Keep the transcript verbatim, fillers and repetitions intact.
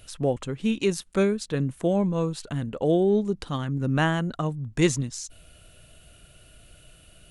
Walter. He is first and foremost and all the time the man of business.